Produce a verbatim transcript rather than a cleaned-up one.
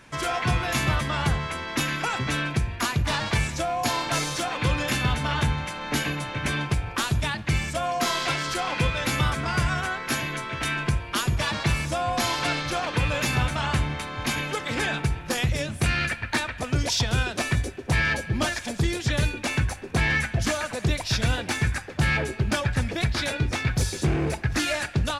No convictions, Vietnam